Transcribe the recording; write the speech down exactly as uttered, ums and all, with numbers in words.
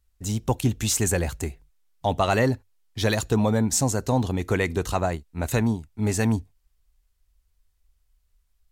dit pour qu'ils puissent les alerter. En parallèle, j'alerte moi-même sans attendre mes collègues de travail, ma famille, mes amis.